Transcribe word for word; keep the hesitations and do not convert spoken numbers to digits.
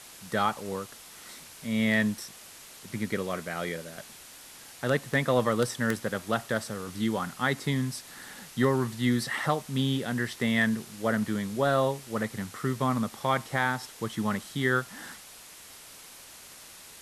dot org, and I think you'll get a lot of value out of that. I'd like to thank all of our listeners that have left us a review on iTunes. Your reviews help me understand what I'm doing well, what I can improve on on the podcast, what you want to hear.